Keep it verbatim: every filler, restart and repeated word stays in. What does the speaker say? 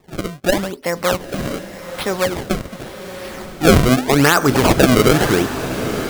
donate their birth to race. Yes, on that we just send it entry.